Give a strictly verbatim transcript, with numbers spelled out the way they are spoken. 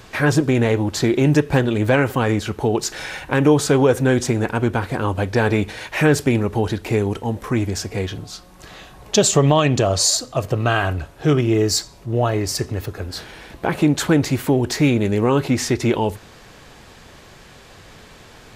hasn't been able to independently verify these reports, and also worth noting that Abu Bakr al-Baghdadi has been reported killed on previous occasions. Just remind us of the man, who he is, why he is significant. Back in twenty fourteen, in the Iraqi city of